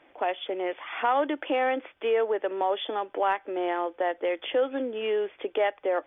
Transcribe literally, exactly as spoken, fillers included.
Question is, how do parents deal with emotional blackmail that their children use to get their